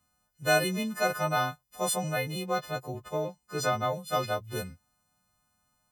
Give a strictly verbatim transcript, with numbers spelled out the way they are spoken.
दारिमिन कारखाना फसंनायनि बाथ्राखौथ' गोजानाव जालदाब दोन।